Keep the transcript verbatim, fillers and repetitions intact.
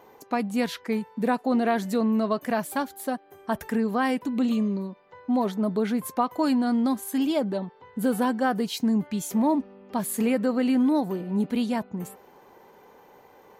с поддержкой драконорожденного красавца открывает блинную. Можно бы жить спокойно, но следом за загадочным письмом последовали новые неприятности.